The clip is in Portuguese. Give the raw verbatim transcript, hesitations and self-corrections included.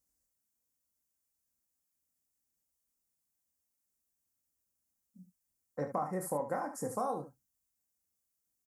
É para refogar que você fala?